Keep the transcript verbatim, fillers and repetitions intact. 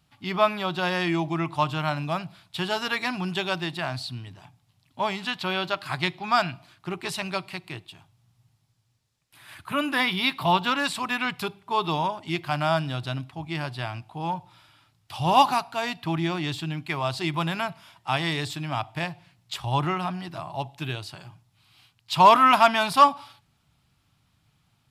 이방 여자의 요구를 거절하는 건 제자들에게는 문제가 되지 않습니다. 어, 이제 저 여자 가겠구만, 그렇게 생각했겠죠. 그런데 이 거절의 소리를 듣고도 이 가나안 여자는 포기하지 않고 더 가까이 도리어 예수님께 와서 이번에는 아예 예수님 앞에 절을 합니다. 엎드려서요. 절을 하면서